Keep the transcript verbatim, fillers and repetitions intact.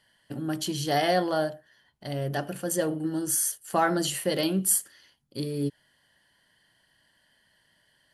uma tigela, é, dá para fazer algumas formas diferentes.